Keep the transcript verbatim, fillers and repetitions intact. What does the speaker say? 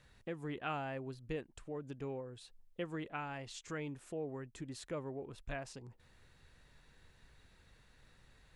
Every eye was bent toward the doors. Every eye strained forward to discover what was passing.